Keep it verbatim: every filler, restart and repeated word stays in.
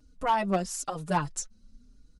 deprive us of that.